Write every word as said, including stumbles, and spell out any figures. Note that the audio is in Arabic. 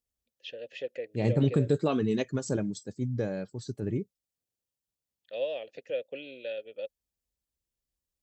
شغال في شركة يعني كبيرة أنت ممكن وكده. تطلع من هناك مثلًا مستفيد فرصة تدريب؟ آه، على فكرة كل بيبقى